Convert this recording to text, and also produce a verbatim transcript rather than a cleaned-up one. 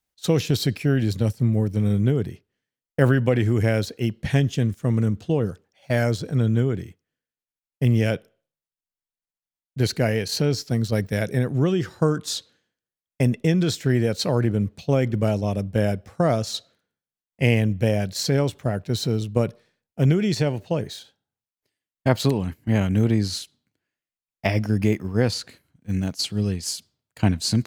Social Security is nothing more than an annuity. Everybody who has a pension from an employer has an annuity. And yet, this guy says things like that, and it really hurts an industry that's already been plagued by a lot of bad press and bad sales practices. But annuities have a place. Absolutely. Yeah, annuities aggregate risk, and that's really kind of simple.